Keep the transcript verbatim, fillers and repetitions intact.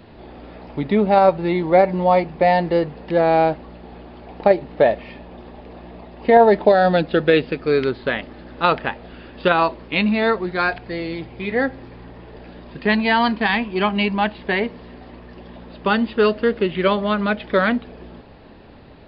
We do have the red and white banded uh, pipefish. Care requirements are basically the same. Okay, so in here we got the heater. It's a ten gallon tank. You don't need much space. Sponge filter because you don't want much current.